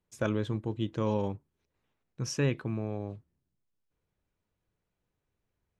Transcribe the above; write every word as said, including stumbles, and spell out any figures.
tal vez un poquito, no sé, como